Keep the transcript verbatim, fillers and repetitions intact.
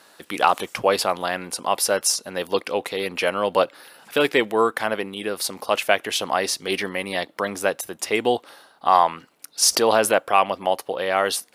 They've beat Optic twice on land in some upsets, and they've looked okay in general, but I feel like they were kind of in need of some clutch factor, some ice. Major Maniac brings that to the table. Um, still has that problem with multiple A Rs.